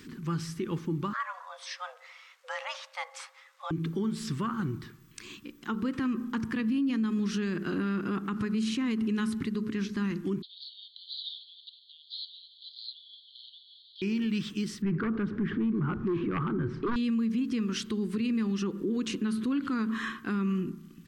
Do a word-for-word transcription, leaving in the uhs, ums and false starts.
was die Offenbarung uns schon berichtet und uns warnt. Об этом Откровение нам уже э, оповещает и нас предупреждает. Und ähnlich ist, wie Gott das beschrieben hat durch Johannes. И мы видим, что время уже очень настолько эм,